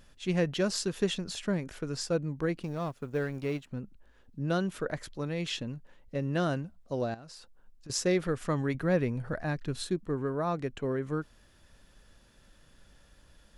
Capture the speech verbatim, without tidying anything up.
She had just sufficient strength for the sudden breaking off of their engagement, none for explanation, and none, alas, to save her from regretting her act of supererogatory virtue.